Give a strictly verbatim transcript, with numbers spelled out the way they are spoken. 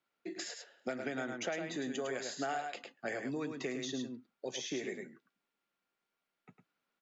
than when I am trying to enjoy a snack I have no intention of sharing.